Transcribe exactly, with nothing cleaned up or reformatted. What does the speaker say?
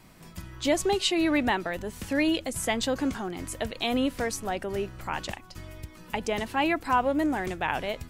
Just make sure you remember the three essential components of any first LEGO League project. Identify your problem and learn about it.